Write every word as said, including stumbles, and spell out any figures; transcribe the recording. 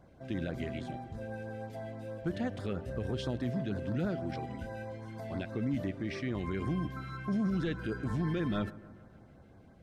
et la guérison. Peut-être ressentez-vous de la douleur aujourd'hui. On a commis des péchés envers vous, ou vous vous êtes vous-même